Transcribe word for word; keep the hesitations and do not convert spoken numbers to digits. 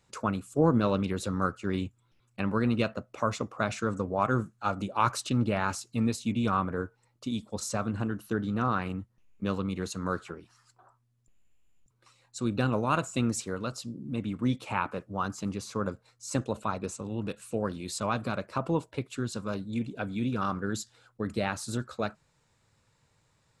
twenty-four millimeters of mercury, and we're going to get the partial pressure of the water, of the oxygen gas in this eudiometer to equal seven hundred thirty-nine millimeters of mercury. So we've done a lot of things here. Let's maybe recap it once and just sort of simplify this a little bit for you. So I've got a couple of pictures of, a, of eudiometers where gases are collected